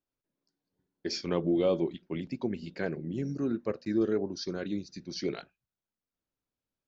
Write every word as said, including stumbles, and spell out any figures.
Es un abogado y político mexicano, miembro del Partido Revolucionario Institucional.